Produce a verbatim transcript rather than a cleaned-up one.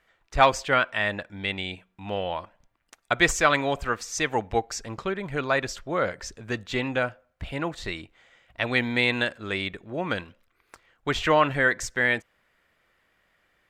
Telstra, and many more. A best-selling author of several books, including her latest works, The Gender Penalty and When Men Lead Women, which draw on her experience